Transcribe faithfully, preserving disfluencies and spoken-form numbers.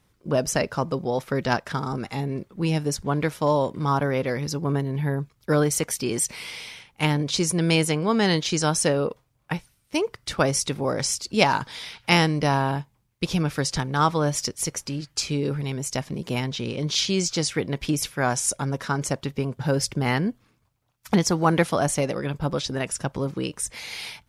website called the wolfer dot com. And we have this wonderful moderator who's a woman in her early sixties. And she's an amazing woman. And she's also, I think, twice divorced. Yeah. And uh, became a first-time novelist at sixty-two. Her name is Stephanie Ganji. And she's just written a piece for us on the concept of being post-men. And it's a wonderful essay that we're going to publish in the next couple of weeks.